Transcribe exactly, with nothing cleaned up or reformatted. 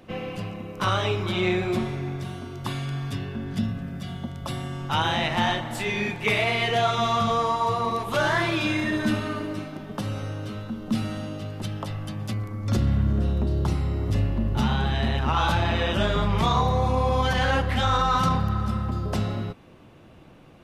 I knew I had to get over you. I hired a motor car.